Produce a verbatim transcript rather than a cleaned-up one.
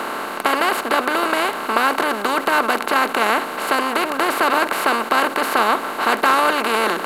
N S W मे मात्र दूटा बच्चाकेँ संदिग्ध सभक संपर्कसँ हटाओल गेल।